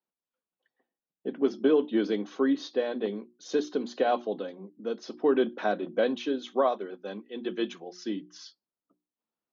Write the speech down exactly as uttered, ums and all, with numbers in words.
It was built using freestanding system scaffolding that supported padded benches rather than individual seats.